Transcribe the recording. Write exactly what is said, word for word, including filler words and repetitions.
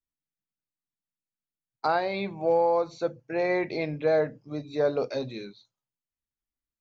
I was sprayed in red with yellow edges.